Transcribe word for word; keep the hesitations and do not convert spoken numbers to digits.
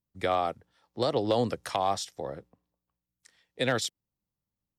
God, let alone the cost for it. In our